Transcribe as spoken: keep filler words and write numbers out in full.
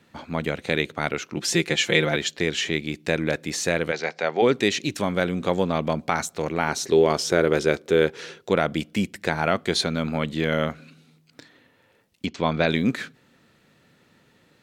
a Magyar Kerékpáros Klub Székesfehérvár és térségi területi szervezete volt, és itt van velünk a vonalban Pásztor László, a szervezet korábbi titkára. Köszönöm, hogy itt van velünk.